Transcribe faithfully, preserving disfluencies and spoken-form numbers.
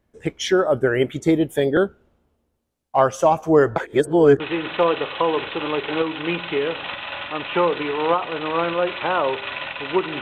picture of their amputated finger. Our software is inside the hull of something like an old meteor. I'm sure it'll be rattling around like hell. A wooden